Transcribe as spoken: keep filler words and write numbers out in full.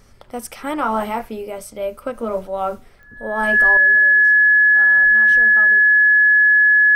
that's kind of all I have for you guys today. A quick little vlog, like always. Uh, I'm not sure if I'll be